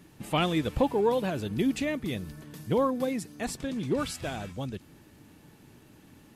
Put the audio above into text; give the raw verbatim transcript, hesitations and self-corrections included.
Finally, the poker world has a new champion. Norway's Espen Jorstad won the